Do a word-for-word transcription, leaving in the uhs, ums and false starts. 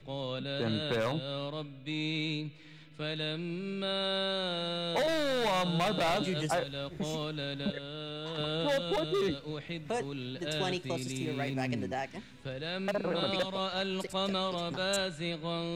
قال يا ربي فلما oh my bad قال لا أحب الآفلين فلما رأى القمر بازغا